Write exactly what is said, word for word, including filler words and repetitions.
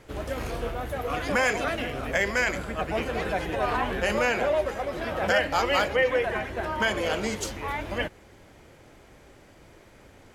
Manny. Hey, Manny. Hey, Manny. Hey, I, I, Manny, I need you.